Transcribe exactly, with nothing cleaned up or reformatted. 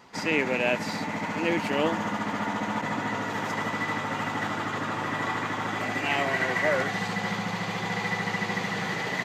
See, but that's neutral. Now in reverse.